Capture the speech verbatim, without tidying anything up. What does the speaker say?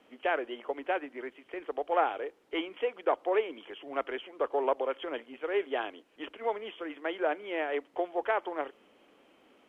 militare dei comitati di resistenza popolare e in seguito a polemiche su una presunta collaborazione agli israeliani, il primo ministro Ismail Haniyeh ha convocato una